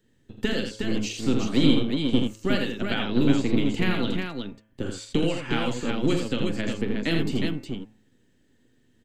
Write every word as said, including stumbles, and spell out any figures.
This, which Sima he fretted about losing a talent. The storehouse of wisdom has been empty.